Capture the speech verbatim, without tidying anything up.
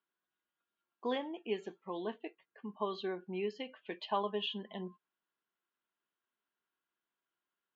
Glynn is a prolific composer of music for television and film.